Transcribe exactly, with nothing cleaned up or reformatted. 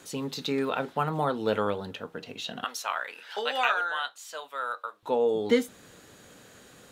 seem to do. I would want a more literal interpretation. I'm sorry. Or like I would want silver or gold. This